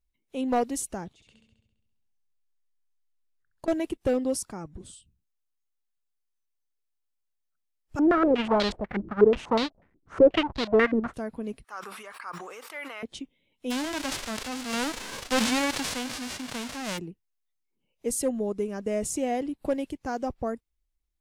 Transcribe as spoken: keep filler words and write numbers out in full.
em modo estático, conectando os cabos. Para realizar esta configuração, seu computador deve estar conectado via cabo Ethernet em uma das portas LAN do D I R oitocentos e cinquenta L e seu modem A D S L conectado à porta